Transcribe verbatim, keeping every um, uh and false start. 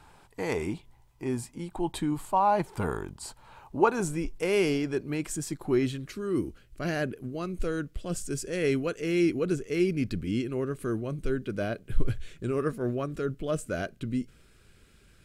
A is equal to five thirds. What is the A that makes this equation true? If I had one third plus this A, what A, what does A need to be in order for one third to that, in order for one third plus that to be